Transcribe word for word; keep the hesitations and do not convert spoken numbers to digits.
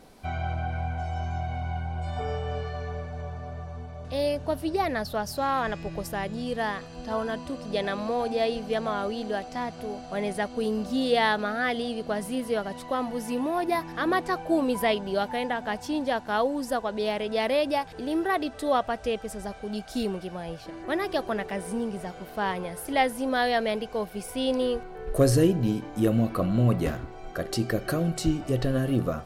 E, kwa vijana swaswa wanapokosa ajira, taona tu kijana mmoja hivi ama wawili watatu wanaweza kuingia mahali hivi kwa zizi wakachukua mbuzi moja ama hata kumi zaidi, wakaenda wakachinja wakauza kwa bei reja reja, ili mradi tu wapate pesa za kujikimu kimaisha. Wanawake wako na kazi nyingi za kufanya, si lazima awe ameandika ofisini. Kwa zaidi ya mwaka mmoja katika kaunti ya Tana River,